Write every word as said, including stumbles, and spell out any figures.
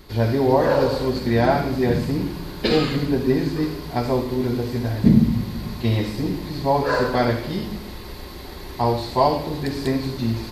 Já deu ordem aos seus criados e assim convida desde as alturas da cidade. Quem é simples, volte-se para aqui, aos faltos descensos diz: